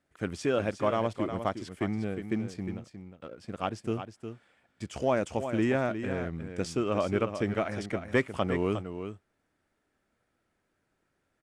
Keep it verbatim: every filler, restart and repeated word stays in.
kvalificeret at have et godt arbejdsliv, men faktisk finde, finde sin, sin, sin rette sted. Det tror jeg, jeg tror flere, øh, der sidder og netop tænker, at jeg skal væk fra noget.